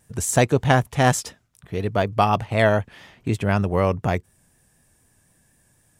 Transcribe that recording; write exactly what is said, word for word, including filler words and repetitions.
The psychopath test, created by Bob Hare, used around the world by